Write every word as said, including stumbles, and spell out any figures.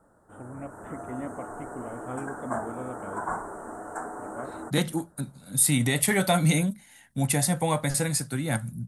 Solo una pequeña partícula, es algo que me vuela la cabeza, ¿verdad? De hecho, sí, de hecho yo también muchas veces me pongo a pensar en esa teoría.